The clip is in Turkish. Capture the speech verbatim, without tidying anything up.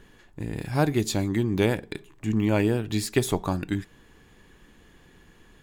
Her geçen gün de dünyayı riske sokan ülke